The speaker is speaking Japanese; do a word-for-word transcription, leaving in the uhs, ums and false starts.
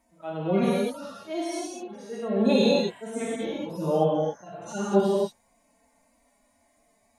あの、森に発展しようとしてるのに、私が結構その、参考